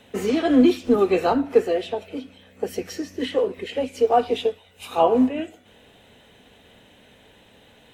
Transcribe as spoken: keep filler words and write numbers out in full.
Nicht nur gesamtgesellschaftlich das sexistische und geschlechtshierarchische Frauenbild,